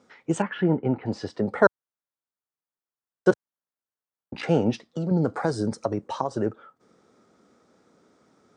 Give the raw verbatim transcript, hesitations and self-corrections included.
is actually an inconsistent paradigm. Changed even in the presence of a positive